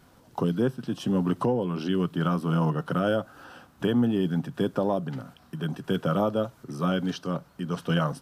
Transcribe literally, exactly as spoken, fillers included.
koje je desetljećima oblikovalo život i razvoj ovoga kraja, temelj je identiteta Labina, identiteta rada, zajedništva i dostojanstva.